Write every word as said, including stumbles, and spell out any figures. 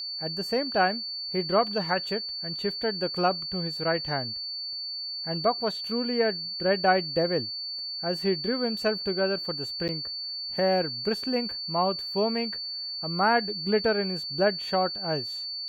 At the same time, he dropped the hatchet and shifted the club to his right hand. And Buck was truly a red-eyed devil. As he drew himself together for the spring, hair bristling, mouth foaming, a mad glitter in his bloodshot eyes.